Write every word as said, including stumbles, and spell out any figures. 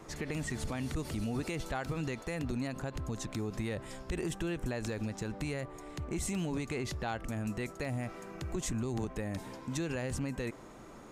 Skating six point two की movie के start में हम देखते हैं दुनिया खत्म हो चुकी होती है, फिर स्टोरी फ्लैशबैक में चलती है। इसी मूवी के स्टार्ट में हम देखते हैं कुछ लोग होते हैं जो रहस्यमय तरीके